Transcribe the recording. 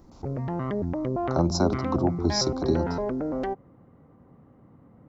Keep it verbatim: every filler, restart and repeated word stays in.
концерт группы секрет.